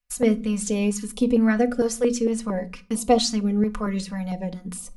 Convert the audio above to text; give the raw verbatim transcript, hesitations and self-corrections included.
Smith these days was keeping rather closely to his work, especially when reporters were in evidence.